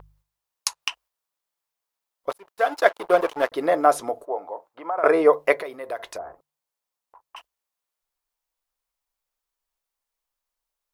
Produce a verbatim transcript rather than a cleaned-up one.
Osiptal cha kidonjo to nyaka ine nas mokwongo, gi mar ariyo eka ine daktari.